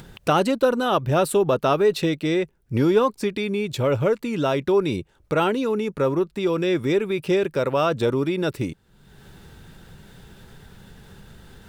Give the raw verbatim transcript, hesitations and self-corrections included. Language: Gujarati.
તાજેતરના અભ્યાસો બતાવે છે કે, ન્યૂયોર્ક સીટીની ઝળહળતી લાઈટોની, પ્રાણીઓની પ્રવૃત્તિઓને વેરવિખેર કરવા જરૂરી નથી.